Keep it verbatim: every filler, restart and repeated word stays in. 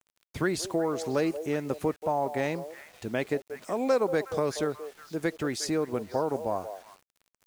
Three scores late in the football game to make it a little bit closer. The victory sealed when Bartlebaugh